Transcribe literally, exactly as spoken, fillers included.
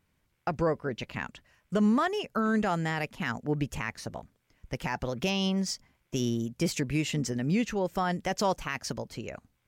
a brokerage account. The money earned on that account will be taxable. The capital gains, the distributions in a mutual fund, that's all taxable to you.